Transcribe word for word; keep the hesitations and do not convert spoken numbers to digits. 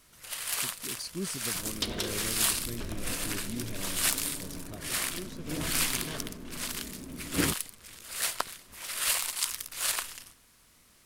exclusive of one another, whatever distinction the two of you have as a couple. Exclusive of one another.